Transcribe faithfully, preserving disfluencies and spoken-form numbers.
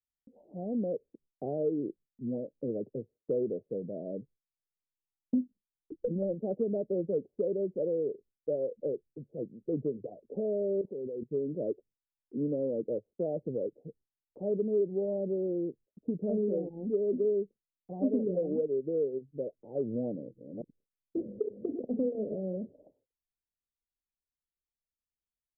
how much I want a, like a soda so bad. You know what I'm talking about? Those like sodas that are that uh, it's like they drink that Coke or they drink like you know like a splash of like carbonated water, two pints of sugar. I don't know what it is, but I want it. You know?